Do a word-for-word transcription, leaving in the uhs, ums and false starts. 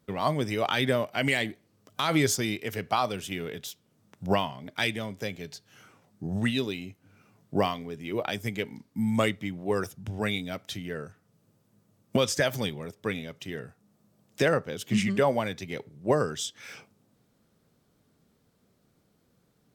wrong with you. I don't, I mean, I obviously, if it bothers you, it's wrong. I don't think it's really wrong with you. I think it might be worth bringing up to your, well, it's definitely worth bringing up to your therapist because mm-hmm. you don't want it to get worse.